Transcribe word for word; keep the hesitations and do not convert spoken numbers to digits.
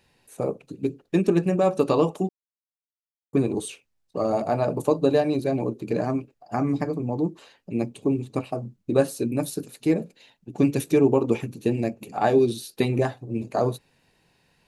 فانتوا الاتنين بقى بتتلاقوا بين الأسرة. فأنا بفضل يعني زي ما قلت كده، أهم أهم حاجة في الموضوع إنك تكون مختار حد بس بنفس تفكيرك، يكون تفكيره برضه حتة إنك عاوز تنجح وإنك عاوز